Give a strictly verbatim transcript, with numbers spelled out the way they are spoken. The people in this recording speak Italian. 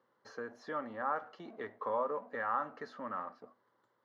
sezioni archi e coro e ha anche suonato.